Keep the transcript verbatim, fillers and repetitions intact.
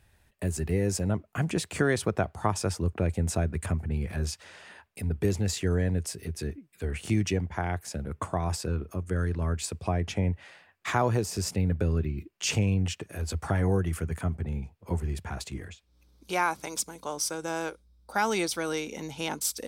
as it is. And I'm I'm just curious what that process looked like inside the company. As in the business you're in, it's it's a, there are huge impacts and across a, a very large supply chain. How has sustainability changed as a priority for the company over these past years? Yeah, thanks, Michael. So the Crowley is really enhanced